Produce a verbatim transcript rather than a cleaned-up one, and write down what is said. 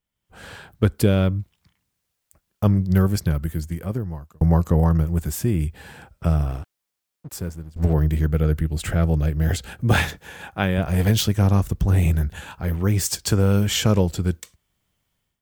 But um, I'm nervous now because the other Marco, Marco Arment with a C, uh, it says that it's boring to hear about other people's travel nightmares. But I, uh, I eventually got off the plane and I raced to the shuttle to the